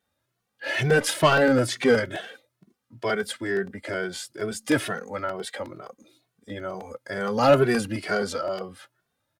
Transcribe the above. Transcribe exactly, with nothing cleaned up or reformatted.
And that's fine and that's good. But it's weird because it was different when I was coming up, you know, and a lot of it is because of